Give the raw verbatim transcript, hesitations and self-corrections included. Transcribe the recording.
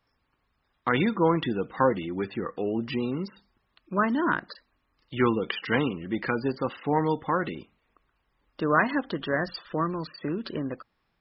Are you going to the party with your old jeans? Why not? You'll look strange because it's a formal party. Do I have to dress formal suit in the